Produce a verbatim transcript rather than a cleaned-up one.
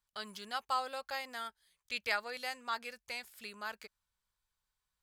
अंजुना पावलो काय ना टिट्या वयल्यान मागीर तें फ्ली मार्केट